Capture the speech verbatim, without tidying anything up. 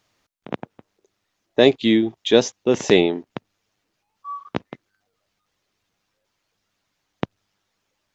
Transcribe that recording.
Thank you just the same.